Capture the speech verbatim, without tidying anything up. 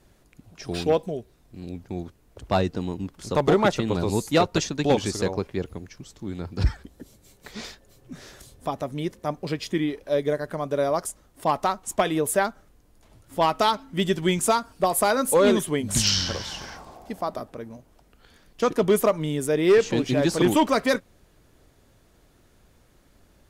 Чё шотнул. Ну, ну, поэтому... Там рематчи просто... Вот я точно таких же себя клокверком чувствую иногда. Фата в мид. Там уже четыре игрока команды Relax. Фата спалился. Фата видит Винкса. Дал сайленс. Минус Винкс. Хорошо. И Фата отпрыгнул. Четко, быстро. Мизери получает по лицу. Клокверк.